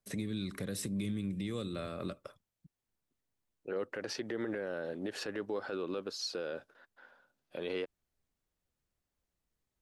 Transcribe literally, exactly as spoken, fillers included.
تجيب الكراسي الجيمنج دي ولا لا؟ لو الكراسي الجيمنج أنا نفسي اجيب واحد والله، بس آه، يعني هي